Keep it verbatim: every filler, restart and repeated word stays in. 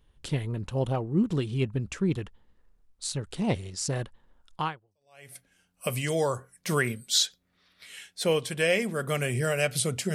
King and told how rudely he had been treated. Sir Kay said, I will the life of your dreams. So today we're going to hear on episode two